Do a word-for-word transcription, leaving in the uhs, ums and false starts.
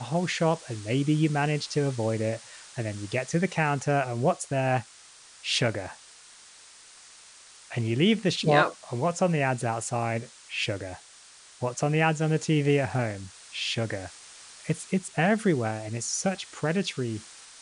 whole shop and maybe you manage to avoid it, and then you get to the counter and what's there? Sugar. And you leave the shop Yep. and what's on the ads outside? Sugar. What's on the ads on the T V at home? Sugar. It's it's everywhere and it's such predatory